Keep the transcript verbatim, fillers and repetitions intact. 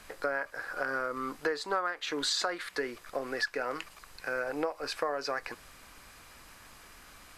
that um, there's no actual safety on this gun, uh, not as far as I can